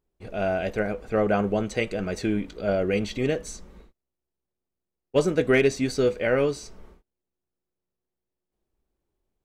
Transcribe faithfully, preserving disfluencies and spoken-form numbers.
Uh, I th throw down one tank and my two uh, ranged units. Wasn't the greatest use of arrows.